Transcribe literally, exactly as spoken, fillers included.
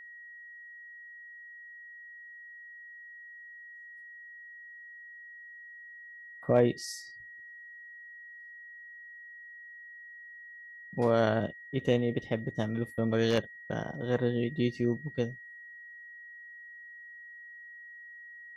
كويس. وايه تاني بتحب تعمله في يومك غير غير اليوتيوب وكده؟